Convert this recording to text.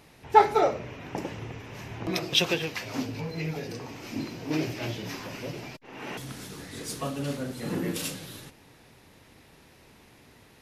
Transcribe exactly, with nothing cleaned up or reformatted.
స్పందన